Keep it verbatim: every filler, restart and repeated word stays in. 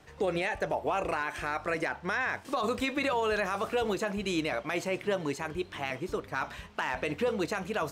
ตัวนี้จะบอกว่าราคาประหยัดมากบอกทุกคลิปวิดีโอเลยนะครับว่าเครื่องมือช่างที่ดีเนี่ยไม่ใช่เครื่องมือช่างที่แพงที่สุดครับแต่เป็นเครื่องมือช่างที่เรา